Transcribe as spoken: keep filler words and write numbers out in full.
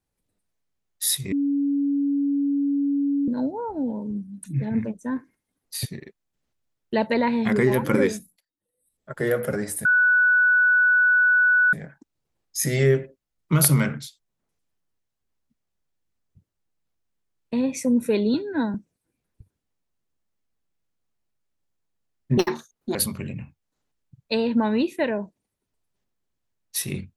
Sí, No, ya empezó. sí. La pelas es Acá ya grande. perdiste. Acá ya perdiste. Sí, más o menos. ¿Es un felino? No, es un felino. ¿Es mamífero? Sí.